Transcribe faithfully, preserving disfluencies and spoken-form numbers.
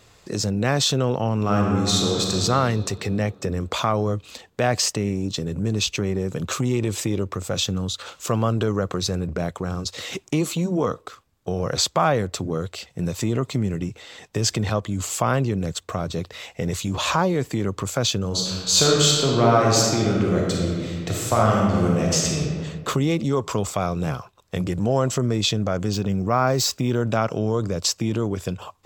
is a national online resource designed to connect and empower backstage and administrative and creative theater professionals from underrepresented backgrounds. If you work or aspire to work in the theater community, this can help you find your next project. And if you hire theater professionals, search the Rise Theater Directory to find your next team. Create your profile now and get more information by visiting rise theater dot org. That's theater with an